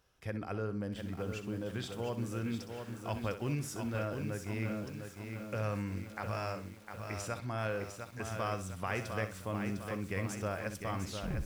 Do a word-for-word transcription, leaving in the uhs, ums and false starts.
Kennen alle Menschen, die beim Sprühen erwischt worden sind, auch bei uns in der, in der Gegend. Ähm, aber ich sag mal, es war weit weg von, von Gangster-S-Bahn.